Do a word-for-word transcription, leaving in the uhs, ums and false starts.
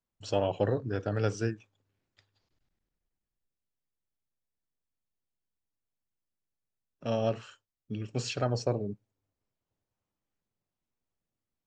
بصراحة حرة دي هتعملها ازاي دي؟ اه عارف، اللي في نص شارع مصر.